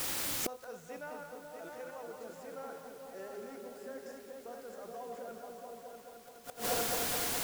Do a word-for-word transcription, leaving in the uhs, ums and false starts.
such as zina, al-khirma, which is zina, illegal sex, such as adultery and